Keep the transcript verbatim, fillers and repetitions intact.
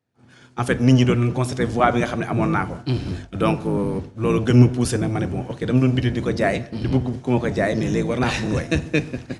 en fait nit ñi doon constater voix bi nga xam ne amoon naa ko. donc loolu gën ma poussé nag ma ne bon ok dama doon biti di ko jaay. di bëgg ku ma ko jaay mais léegi war naa ko mun way